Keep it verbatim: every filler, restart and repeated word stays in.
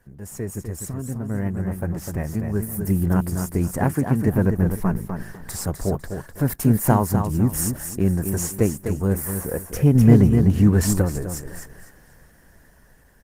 This says it has signed a memorandum of understanding with the United States African Development Fund to support fifteen thousand youths in the state worth ten million U S dollars.